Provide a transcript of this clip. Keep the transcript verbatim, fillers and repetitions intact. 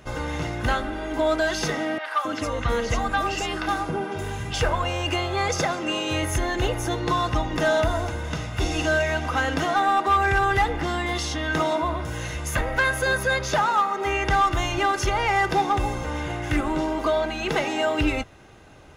难过的时候就把酒当水喝，抽一根烟想你一次，你怎么懂得？一个人快乐不如两个人失落，三番四次找你都没有结果。如果你没有遇